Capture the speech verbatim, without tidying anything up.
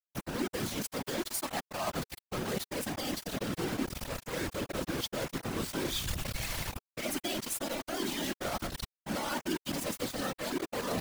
Presidente,